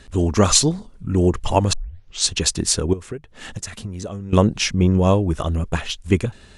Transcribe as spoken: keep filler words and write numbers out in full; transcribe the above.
Lord Russell, Lord Palmerston, suggested Sir Wilfrid, attacking his own lunch meanwhile with unabashed vigour.